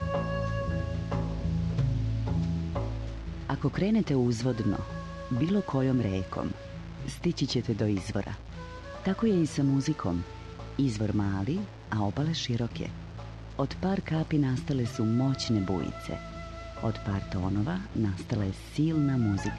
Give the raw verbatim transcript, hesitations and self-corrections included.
Ako krenete uzvodno, bilo kojom rekom, stići ćete do izvora. Tako je i sa muzikom. Izvor mali, a obale široke. Od par kapi nastale su moćne bujice. Od par tonova nastala je silna muzika.